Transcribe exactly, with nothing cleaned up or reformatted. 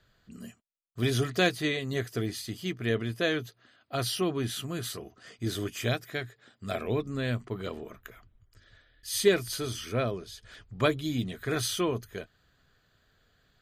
В результате некоторые стихи приобретают особый смысл и звучат как народная поговорка. Сердце сжалось, богиня, красотка.